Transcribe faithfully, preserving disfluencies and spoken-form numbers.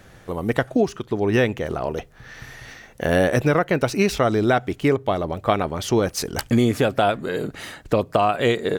mikä kuusikymmentäluvun Jenkeillä oli. Että ne rakentaisi Israelin läpi kilpailevan kanavan Suezille. Niin, sieltä tota,